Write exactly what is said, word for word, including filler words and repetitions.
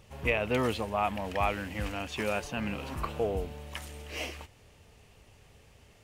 Yeah, there was a lot more water in here when I was here last time, and it was cold.